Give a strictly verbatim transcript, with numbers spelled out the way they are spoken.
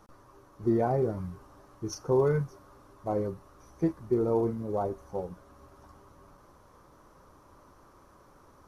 The island is covered by a thick billowing white fog.